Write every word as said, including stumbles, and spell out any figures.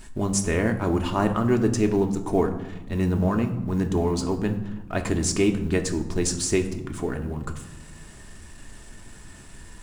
Once there, I would hide under the table of the court, and in the morning, when the door was open, I could escape and get to a place of safety before anyone could.